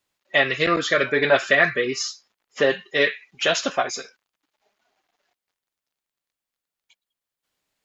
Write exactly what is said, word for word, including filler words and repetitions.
and Halo's got a big enough fan base that it justifies it.